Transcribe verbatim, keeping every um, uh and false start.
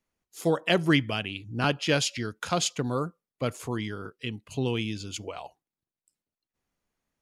for everybody, not just your customer, but for your employees as well.